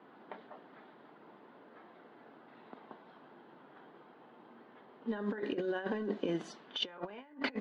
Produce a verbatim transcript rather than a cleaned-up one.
Number eleven is Joanne.